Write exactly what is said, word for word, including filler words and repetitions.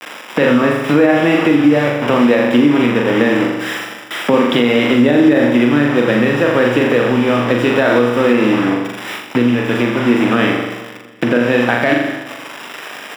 pero no es realmente el día donde adquirimos la independencia, porque el día donde adquirimos la independencia fue el siete de julio, el siete de agosto de, de mil ochocientos diecinueve. Entonces acá